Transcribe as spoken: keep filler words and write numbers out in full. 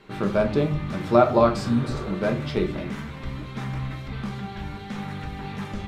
for venting, and flat blocks used to prevent chafing.